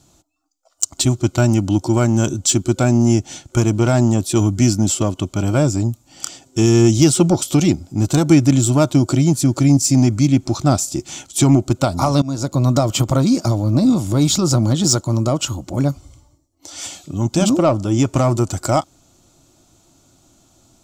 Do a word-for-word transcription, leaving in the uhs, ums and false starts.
чи в питанні блокування, чи в питанні перебирання цього бізнесу автоперевезень, є з обох сторін. Не треба ідеалізувати українців, українці не білі пухнасті в цьому питанні. Але ми законодавчо праві, а вони вийшли за межі законодавчого поля. Ну, теж ну. правда, є правда така.